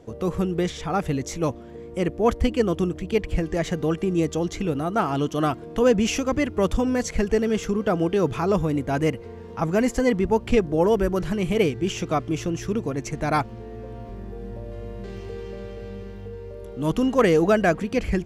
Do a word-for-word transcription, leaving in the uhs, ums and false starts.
তখন বেশ সাড়া ফেলেছিল। এরপর থেকে নতুন ক্রিকেট খেলতে আসা দলটি নিয়ে চলছিল নানা আলোচনা। তবে বিশ্বকাপের প্রথম ম্যাচ খেলতে নেমে শুরুটা মোটেও ভালো হয়নি তাদের। আফগানিস্তানের বিপক্ষে বড় ব্যবধানে হেরে বিশ্বকাপ মিশন শুরু করেছে তারা। নতুন করে উগান্ডা ক্রিকেট খেলতে